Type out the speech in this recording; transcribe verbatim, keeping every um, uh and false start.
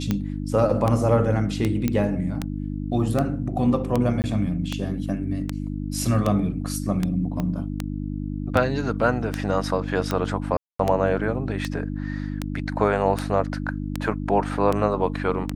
için bana zarar veren bir şey gibi gelmiyor. O yüzden bu konuda problem yaşamıyorum hiç. Yani kendimi sınırlamıyorum, kısıtlamıyorum bu konuda. Bence de ben de finansal piyasalara çok fazla zaman ayırıyorum da işte Bitcoin olsun, artık Türk borsalarına da bakıyorum.